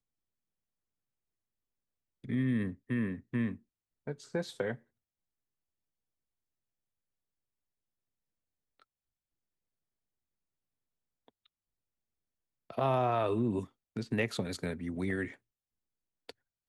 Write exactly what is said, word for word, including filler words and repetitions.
Mm, mm, mm. That's that's fair. Uh, ooh, this next one is gonna be weird.